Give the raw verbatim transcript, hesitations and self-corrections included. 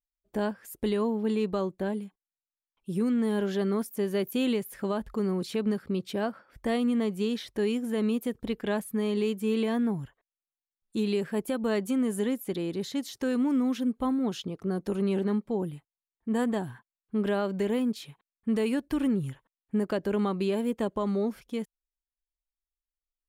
Так сплёвывали и болтали. Юные оруженосцы затеяли схватку на учебных мечах, втайне надеясь, что их заметит прекрасная леди Элеонор. Или хотя бы один из рыцарей решит, что ему нужен помощник на турнирном поле. Да-да, граф де Ренчи даёт турнир, на котором объявит о помолвке